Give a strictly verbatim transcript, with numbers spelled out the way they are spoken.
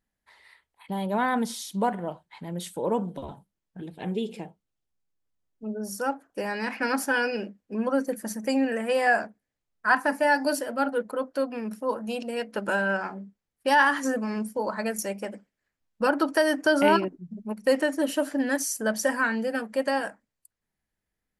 احنا يا جماعة مش بره، احنا مش في اوروبا ولا في امريكا. بالظبط، يعني احنا مثلا موضة الفساتين اللي هي عارفة فيها جزء برضو الكروب توب من فوق، دي اللي هي بتبقى فيها أحزمة من فوق وحاجات زي كده، برضو ابتدت تظهر. ايوه. وابتديت أشوف الناس لابساها عندنا وكده.